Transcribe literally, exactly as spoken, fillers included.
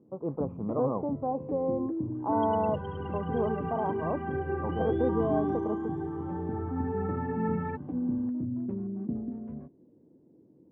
First impression, First impression, uh, použil on vypadá hot, okay. Protože se trochu